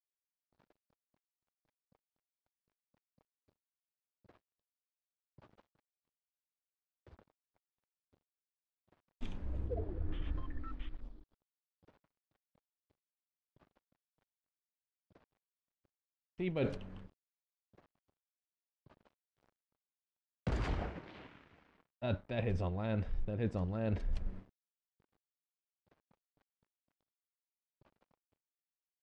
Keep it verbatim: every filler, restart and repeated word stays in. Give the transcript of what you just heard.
See, but that that hits on land. That hits on land.